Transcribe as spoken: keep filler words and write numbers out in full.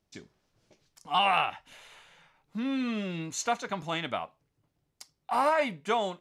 Two. Ah, hmm, stuff to complain about. I don't